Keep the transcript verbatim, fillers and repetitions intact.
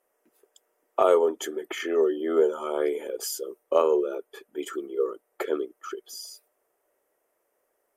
I want to make sure you and I have some overlap between your upcoming trips.